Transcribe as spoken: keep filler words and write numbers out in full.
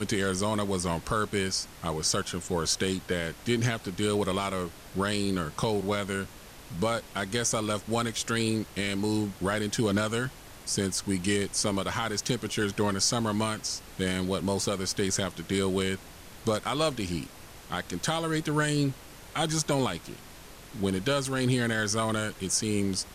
Went to Arizona was on purpose. I was searching for a state that didn't have to deal with a lot of rain or cold weather. But I guess I left one extreme and moved right into another, since we get some of the hottest temperatures during the summer months than what most other states have to deal with. But I love the heat. I can tolerate the rain. I just don't like it. When it does rain here in Arizona, it seems